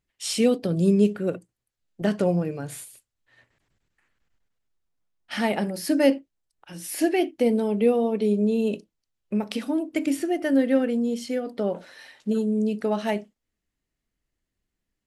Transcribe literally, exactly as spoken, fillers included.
塩とニンニクだと思います。はい、あの、すべ、あすべての料理に、まあ、基本的すべての料理に塩とニンニクは入っ